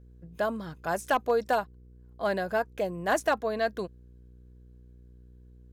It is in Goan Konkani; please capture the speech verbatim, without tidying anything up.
सद्दां म्हाकाच तापयता. अनघाक केन्नाच तापयना तूं.